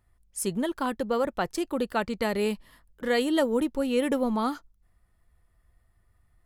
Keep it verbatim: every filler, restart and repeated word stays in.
Signal காட்டுபவர் பச்சை கொடி காட்டிட்டாரே, ரயில்ல ஓடிப்போய் ஏறிடுவோமா?